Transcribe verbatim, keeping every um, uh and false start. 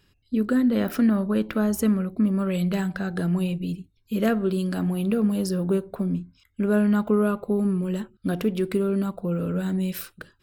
Uganda yafuna obwetwaze mu lukumi mu lwenda nkaaga mu ebiri era buli nga mwenda omwezi ogw'ekkumi luba lunaku lwa kuwummula nga tujjukira olunaku olwo olw'ameefuga.